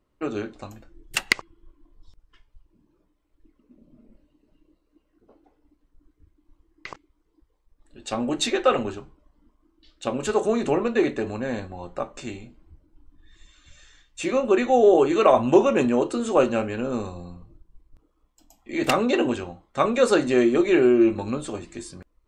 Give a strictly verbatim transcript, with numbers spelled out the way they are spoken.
이렇게 합니다. 장군 치겠다는 거죠. 장군 쳐도 공이 돌면 되기 때문에 뭐 딱히 지금 그리고 이걸 안 먹으면요 어떤 수가 있냐면은 이게 당기는 거죠. 당겨서 이제 여기를 먹는 수가 있겠습니다.